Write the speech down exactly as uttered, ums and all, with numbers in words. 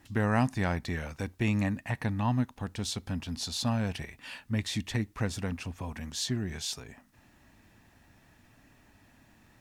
bear out the idea that being an economic participant in society makes you take presidential voting seriously.